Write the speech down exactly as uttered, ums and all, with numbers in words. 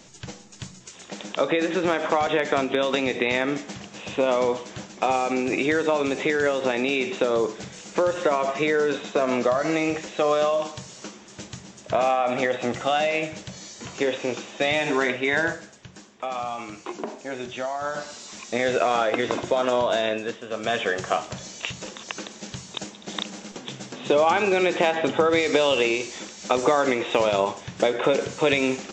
Okay, this is my project on building a dam. So um, here's all the materials I need. So first off, here's some gardening soil. Um, here's some clay. Here's some sand right here. Um, here's a jar. And here's uh, here's a funnel, and this is a measuring cup. So I'm going to test the permeability of gardening soil by put, putting